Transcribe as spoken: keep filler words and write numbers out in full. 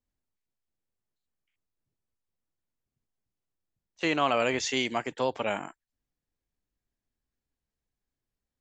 Sí, no, la verdad que sí, más que todo para...